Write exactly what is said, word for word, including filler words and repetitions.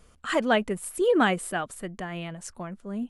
"I'd like to see myself," said Diana scornfully.